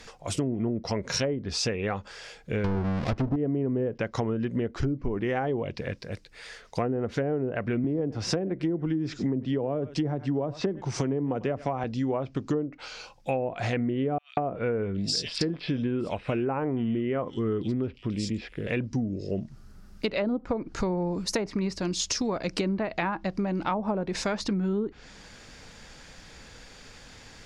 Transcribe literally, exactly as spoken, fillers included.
og sådan nogle, nogle konkrete sager. Øhm, og det er det, jeg mener med, at der er kommet lidt mere kød på. Det er jo, at, at, at Grønland og Færøerne er blevet mere interessante geopolitisk, men de, de har de jo også selv kunne fornemme, og derfor har de jo også begyndt at have mere øh, selvtillid og forlange mere øh, udenrigspolitisk albuerum. Et andet punkt på statsministerens turagenda er, at man afholder det første møde